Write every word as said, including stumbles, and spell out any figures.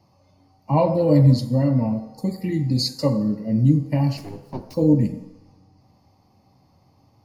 Aldo and his grandma quickly discovered a new passion for coding.